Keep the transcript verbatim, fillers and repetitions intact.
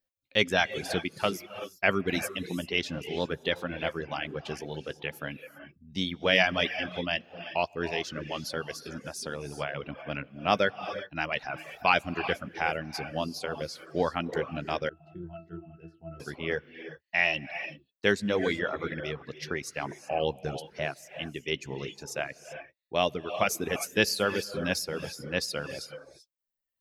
Exactly. So because everybody's implementation is a little bit different and every language is a little bit different, the way I might implement authorization in one service isn't necessarily the way I would implement it in another. And I might have five hundred different patterns in one service, four hundred in another, two hundred in this one over here. And there's no way you're ever going to be able to trace down all of those paths individually to say, well, the request that hits this service and this service and this service